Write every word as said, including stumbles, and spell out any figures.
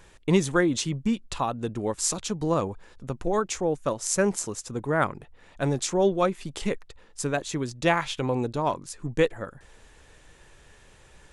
In his rage, he beat Todd the dwarf such a blow that the poor troll fell senseless to the ground, and the troll wife he kicked so that she was dashed among the dogs, who bit her.